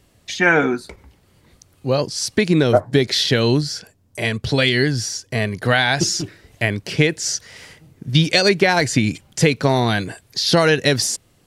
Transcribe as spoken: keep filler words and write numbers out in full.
shows. Well, speaking of big shows and players and grass and kits, the L A Galaxy take on Charlotte F C